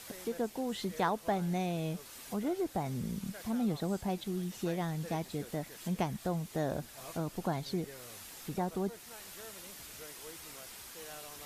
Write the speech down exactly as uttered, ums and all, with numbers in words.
这个故事脚本呢，我觉得日本他们有时候会拍出一些让人家觉得很感动的，呃，不管是比较多